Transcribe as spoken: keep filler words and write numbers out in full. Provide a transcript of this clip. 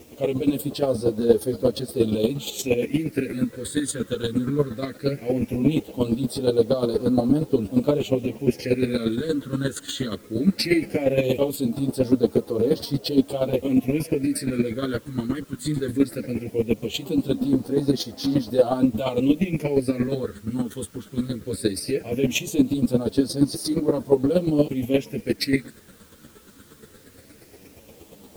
care beneficiază de efectul acestei legi să intre în posesia terenurilor dacă au întrunit condițiile legale în momentul în care și-au depus cererea, le întrunesc și acum. Cei care au sentințe judecătorești și cei care întrunesc condițiile legale acum mai puțin de vârstă pentru că au depășit între timp treizeci și cinci de ani, dar nu din cauza lor nu au fost puși în posesie. Avem și sentințe în acest sens. Singura problemă privește pe cei